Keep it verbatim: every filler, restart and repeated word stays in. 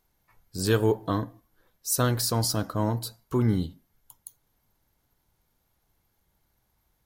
zéro un, cinq cent cinquante Pougny